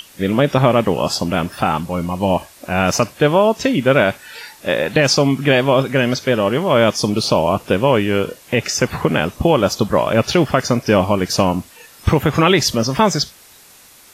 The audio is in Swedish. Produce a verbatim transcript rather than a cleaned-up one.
vill man inte höra då som den fanboy man var. Eh, så att det var tidigare. Eh, det som grej var, grejen med spelradio var ju att, som du sa, att det var ju exceptionellt påläst och bra. Jag tror faktiskt inte jag har liksom professionalismen som fanns i